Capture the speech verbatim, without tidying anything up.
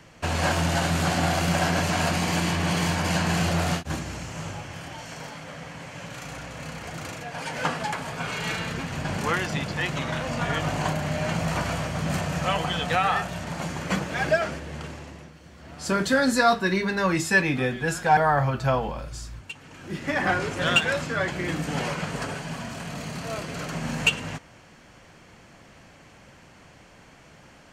Where is he taking us, dude? Oh my God. So it turns out that even though he said he did, this guy where our hotel was. Yeah, this is the adventure I came for.